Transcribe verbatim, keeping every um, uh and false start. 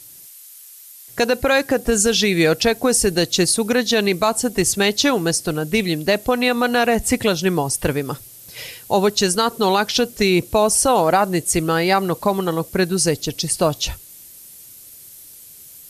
Kada projekat zaživi, očekuje se da će sugrađani bacati smeće umjesto na divljim deponijama na reciklažnim ostrvima. Ovo će znatno olakšati posao radnicima javno-komunalnog preduzeća Čistoća.